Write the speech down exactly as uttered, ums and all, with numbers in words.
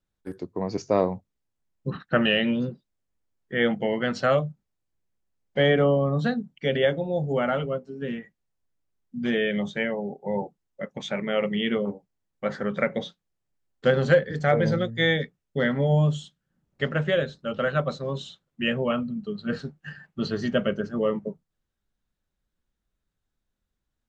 ¿Y tú cómo has estado? Uf, también eh, un poco cansado, pero no sé, quería como jugar algo antes de, de no sé, o, o acostarme a dormir o, o hacer otra cosa. Entonces, no sé, estaba pensando Um, que juguemos, ¿qué prefieres? La otra vez la pasamos bien jugando, entonces no sé si te apetece jugar un poco.